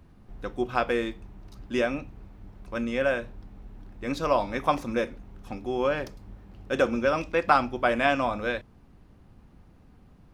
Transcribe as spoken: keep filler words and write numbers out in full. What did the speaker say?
เดี๋ยวกูพาไปเลี้ยงวันนี้เลยเลี้ยงฉลองให้ความสำเร็จของกูเว้ยแล้วเดี๋ยวมึงก็ต้องได้ตามกูไปแน่นอนเว้ย